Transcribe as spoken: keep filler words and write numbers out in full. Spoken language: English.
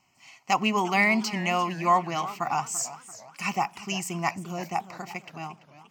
that we will learn to know your will for us. God, that pleasing, that good, that perfect will.